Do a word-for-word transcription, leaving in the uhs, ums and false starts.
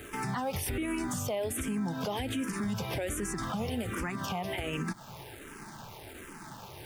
Our experienced sales team will guide you through the process of owning a great campaign.